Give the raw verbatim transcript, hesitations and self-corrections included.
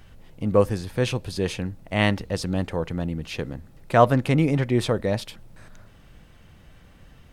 in both his official position and as a mentor to many midshipmen. Calvin, can you introduce our guest?